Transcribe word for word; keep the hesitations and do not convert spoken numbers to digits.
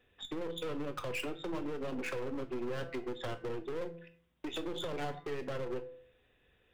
سی سالی کارشناس مالی و مشاور مدیریت دیگه سرمایه‌گذار بیست و دو سال هست که در